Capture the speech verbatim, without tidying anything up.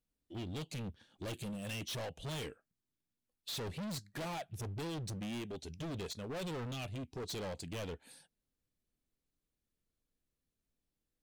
looking like an N H L player. So he's got the build to be able to do this. Now, whether or not he puts it all together,